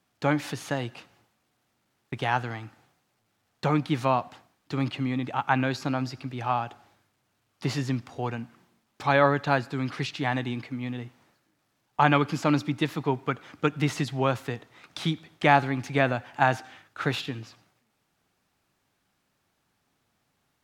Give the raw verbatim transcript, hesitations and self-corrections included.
Don't forsake the gathering. Don't give up doing community. I know sometimes it can be hard. This is important. Prioritize doing Christianity and community. I know it can sometimes be difficult, but, but this is worth it. Keep gathering together as Christians.